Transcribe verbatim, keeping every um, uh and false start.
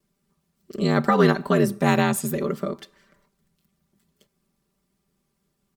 Yeah, probably not quite as badass as they would have hoped.